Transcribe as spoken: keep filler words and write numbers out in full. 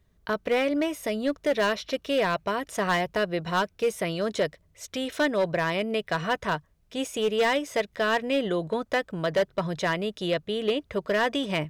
अप्रैल में संयुक्त राष्ट्र के आपात सहायता विभाग के संयोजक स्टीफ़न ओब्रायन ने कहा था कि सीरियाई सरकार ने लोगों तक मदद पहुंचाने की अपीलें ठुकरा दी हैं।